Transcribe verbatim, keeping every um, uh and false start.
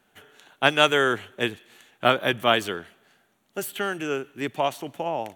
another ad, uh, advisor. Let's turn to the, the Apostle Paul.